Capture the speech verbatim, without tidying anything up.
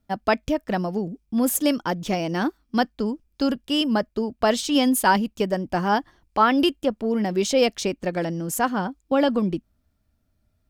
ಪಠ್ಯಕ್ರಮವು Muslim ಅಧ್ಯಯನ ಮತ್ತು ತುರ್ಕಿ ಮತ್ತು ಪರ್ಷಿಯನ್ ಸಾಹಿತ್ಯದಂತಹ ಪಾಂಡಿತ್ಯಪೂರ್ಣ ವಿಷಯ ಕ್ಷೇತ್ರಗಳನ್ನು ಸಹ ಒಳಗೊಂಡಿತ್ತು.